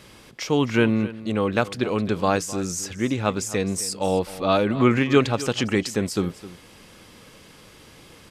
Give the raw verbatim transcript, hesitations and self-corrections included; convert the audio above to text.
Children, you know, left to their own devices, really have a sense of, uh, well, really don't have such a great sense of